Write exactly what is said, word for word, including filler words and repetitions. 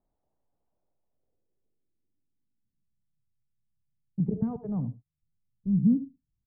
Genau, genau. Mhm.